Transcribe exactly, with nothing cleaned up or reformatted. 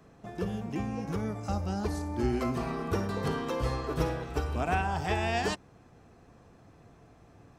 Neither of us do. But I have